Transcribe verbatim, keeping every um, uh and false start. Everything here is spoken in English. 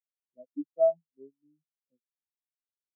Latifah Moni.